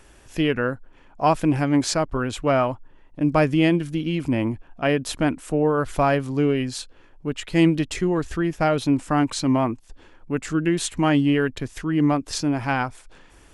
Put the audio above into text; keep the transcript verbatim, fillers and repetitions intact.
theater, often having supper as well, and by the end of the evening I had spent four or five louis, which came to two or three thousand francs a month, which reduced my year to three months and a half,